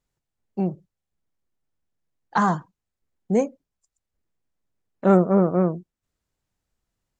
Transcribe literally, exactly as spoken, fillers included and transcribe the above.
うん。ああ、ね。うんうんうん。